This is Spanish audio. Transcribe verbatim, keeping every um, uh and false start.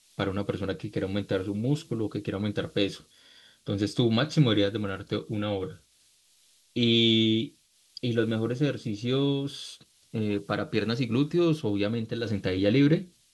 para una persona que quiera aumentar su músculo o que quiera aumentar peso. Entonces, tú máximo deberías demorarte una hora. Y, y los mejores ejercicios eh, para piernas y glúteos, obviamente la sentadilla libre.